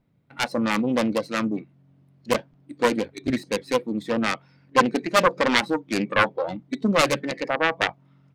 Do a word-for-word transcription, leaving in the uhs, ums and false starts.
asam lambung dan gas lambung. Udah, itu aja. Itu dispepsia fungsional. Dan ketika dokter masukin teropong, itu nggak ada penyakit apa-apa.